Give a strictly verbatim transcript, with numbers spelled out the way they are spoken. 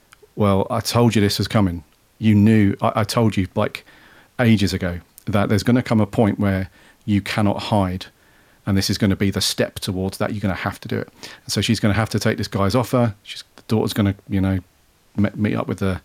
Well, I told you this was coming. You knew, I, I told you like ages ago that there's going to come a point where you cannot hide. And this is going to be the step towards that. You're going to have to do it. And so she's going to have to take this guy's offer. She's, the daughter's going to, you know, meet up with the